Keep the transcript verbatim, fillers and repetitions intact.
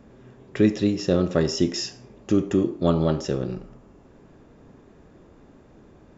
three three seven five six two two one one seven